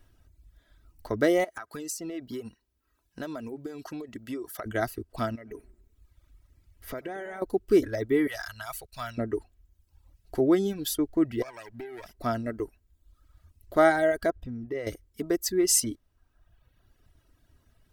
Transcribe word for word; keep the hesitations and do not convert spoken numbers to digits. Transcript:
Kɔbɛyɛ akwansini ebien na ma no benkum de bio fa graphic kwan no do. Fadara kope Liberia anafo kwan no do. Ko wanyim so kodua Liberia kwan no do. Kwa ara kapim de ebetiwesi